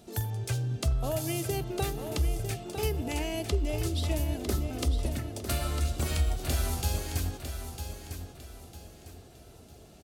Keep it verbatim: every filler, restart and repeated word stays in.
Or is it my imagination?